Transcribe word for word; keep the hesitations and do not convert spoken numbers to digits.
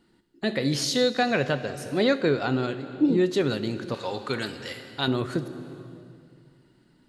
なんかいっしゅうかんぐらい経ったんですよ。まあ、よくあの、うん。YouTube のリンクとか送るんで、あの、ふ